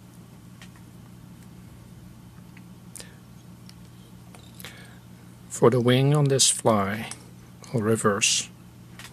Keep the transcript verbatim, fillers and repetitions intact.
For the wing on this fly, I'll reverse.